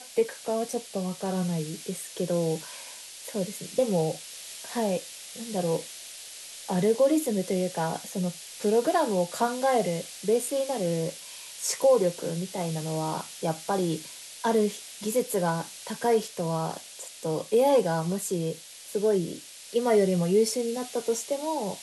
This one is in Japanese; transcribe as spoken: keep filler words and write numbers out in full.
っていくかはちょっとわからないですけど、そうですね。でも、はい、なんだろう、アルゴリズムというか、そのプログラムを考えるベースになる思考力みたいなのは、やっぱりある技術が高い人は、ちょっと エーアイ がもしすごい今よりも優秀になったとしても、